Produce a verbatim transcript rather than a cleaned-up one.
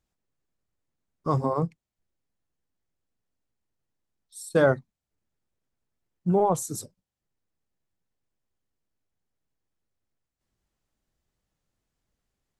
Aham, certo. Nossa,